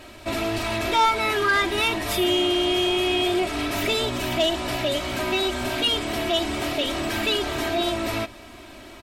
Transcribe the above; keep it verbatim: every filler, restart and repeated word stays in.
Donne-moi des thunes. Fric, fric, fric, fric, fric, fric, fric, fric, fric.